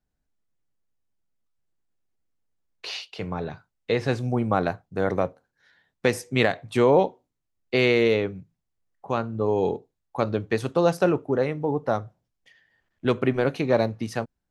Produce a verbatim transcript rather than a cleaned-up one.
Qué mala. Esa es muy mala, de verdad. Pues mira, yo eh, cuando, cuando empezó toda esta locura ahí en Bogotá, lo primero que garantiza